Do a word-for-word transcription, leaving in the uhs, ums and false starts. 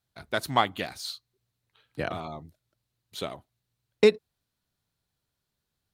That's my guess. Yeah. Um, so it